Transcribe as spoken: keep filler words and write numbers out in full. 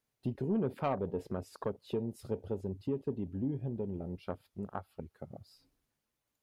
Die grüne Farbe des Maskottchens repräsentierte die blühenden Landschaften Afrikas.